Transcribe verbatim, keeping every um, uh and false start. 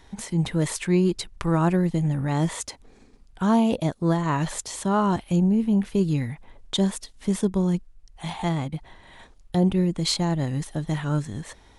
into a street broader than the rest, I at last saw a moving figure just visible ahead under the shadows of the houses.